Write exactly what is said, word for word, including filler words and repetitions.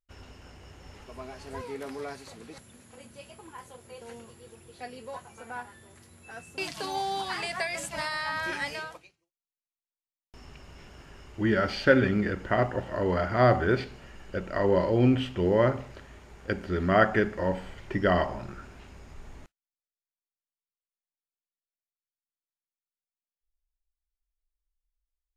Kabanga siya ng kilo mula sa sulit. Reject ito mga asorte. Kalibo sa ba? two liters na ano. We are selling a part of our harvest at our own store at the market of Tigaon.